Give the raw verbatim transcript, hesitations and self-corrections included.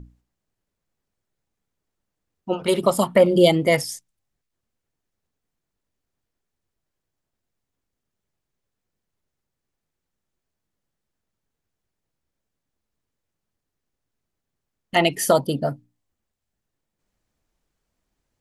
Cumplir cosas pendientes. Tan exótico.